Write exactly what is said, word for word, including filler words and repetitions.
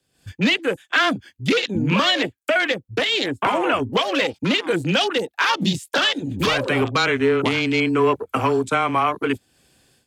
Nigga, I'm getting money, thirty bands on a Rolex. Niggas know that I be stunting. One thing about it is, you ain't even know it the whole time. I really